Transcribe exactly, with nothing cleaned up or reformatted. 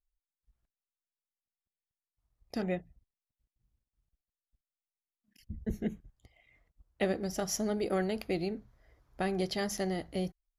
Tabii. Evet, mesela sana bir örnek vereyim. Ben geçen sene eğitim